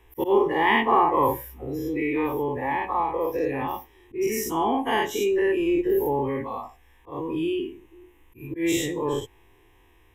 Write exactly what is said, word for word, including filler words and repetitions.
for that part of this data for that part of the graph which is not touching the kth forward bar. So, this equation goes